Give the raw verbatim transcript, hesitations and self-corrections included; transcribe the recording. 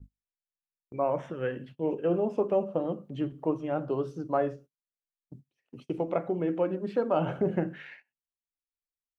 Nossa, velho, tipo, eu não sou tão fã de cozinhar doces, mas se for pra comer, pode me chamar.